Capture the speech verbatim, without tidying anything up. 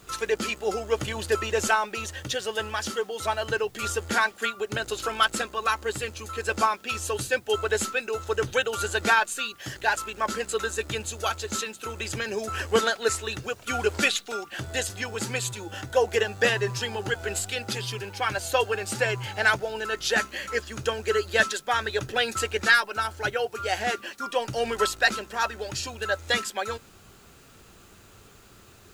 For the people who refuse to be the zombies, chiseling my scribbles on a little piece of concrete with mentals from my temple. I present you kids a bomb piece so simple, but a spindle for the riddles is a god seed. Godspeed, my pencil is again to watch it shins through these men who relentlessly whip you to fish food. This view has missed you. Go get in bed and dream of ripping skin tissue than trying to sew it instead. And I won't interject if you don't get it yet. Just buy me a plane ticket now and I'll fly over your head. You don't owe me respect and probably won't shoot in a thanks my own.